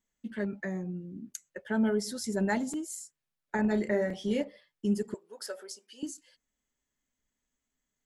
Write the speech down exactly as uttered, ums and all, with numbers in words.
prim um, primary sources analysis anal uh, here in the cookbooks of recipes.